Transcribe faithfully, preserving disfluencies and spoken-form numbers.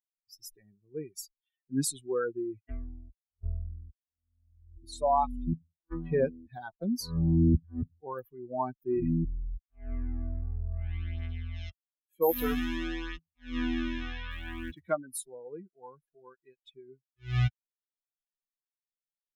sustained release. And this is where the soft hit happens, or if we want the filter to come in slowly, or for it to